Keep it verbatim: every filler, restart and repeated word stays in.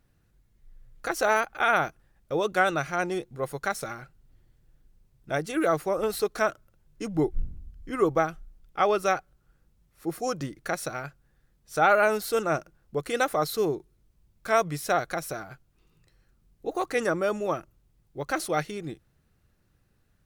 Kasa a ɛwɔ Ghana ha ne Borɔfo kasa. Nigeriafoɔ nso ka Igbo, Yoruba, Hausa, Fulfulde kasa. Saa ara nso na Burkina Faso ka Bisa kasa. Wokɔ Kenya manmu a, wɔka Swahili.